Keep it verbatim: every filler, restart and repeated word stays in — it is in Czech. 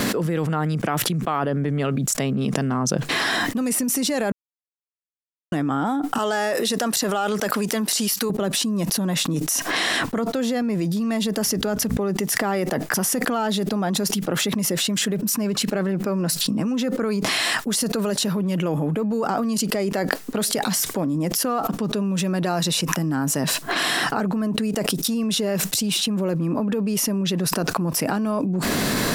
o vyrovnání práv, tím pádem by měl být stejný ten název. No myslím si, že radu nemá, ale že tam převládl takový ten přístup lepší něco než nic. Protože my vidíme, že ta situace politická je tak zaseklá, že to manželství pro všechny se vším všude s největší pravděpodobností nemůže projít. Už se to vleče hodně dlouhou dobu a oni říkají tak prostě aspoň něco a potom můžeme dál řešit ten název. Argumentují taky tím, že v příštím volebním období se může dostat k moci ANO, Bůh